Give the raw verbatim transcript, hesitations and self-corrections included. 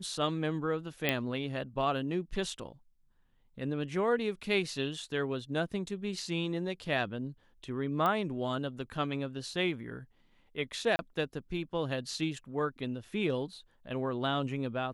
some member of the family had bought a new pistol. In the majority of cases, there was nothing to be seen in the cabin to remind one of the coming of the Savior, except that the people had ceased work in the fields and were lounging about